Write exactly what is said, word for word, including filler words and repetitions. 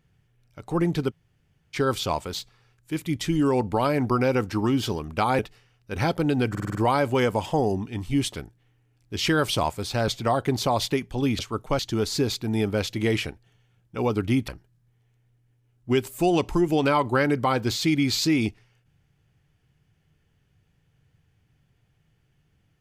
According to the Sheriff's Office, fifty-two-year-old Brian Burnett of Jerusalem died. That happened in the driveway of a home in Houston. The Sheriff's Office has to Arkansas State Police request to assist in the investigation. No other detail. With full approval now granted by the C D C,